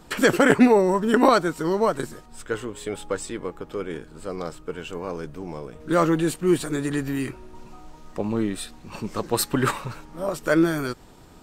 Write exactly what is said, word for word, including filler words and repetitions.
Буде перемогу, обніматися, виматися. Скажу всім спасибо, які за нас переживали, думали. Ляжу, дісплюся неділі дві. Помиюсь та посплю. А остальне